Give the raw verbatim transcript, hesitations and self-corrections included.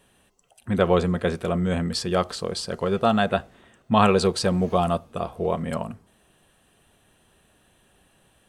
mitä voisimme käsitellä myöhemmissä jaksoissa, ja koitetaan näitä mahdollisuuksia mukaan ottaa huomioon.